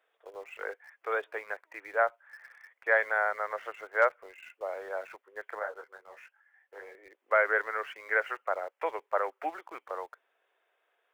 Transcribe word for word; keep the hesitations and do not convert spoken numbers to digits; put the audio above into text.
todos eh, toda esta inactividade que hai na, na nosa sociedade, pois vai a supoñer que vai haber menos eh, vai haber menos ingresos para todo, para o público e para o